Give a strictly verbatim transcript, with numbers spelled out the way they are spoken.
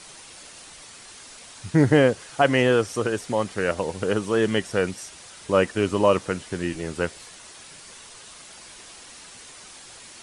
I mean, it's it's Montreal. It's, it makes sense. Like, there's a lot of French Canadians there.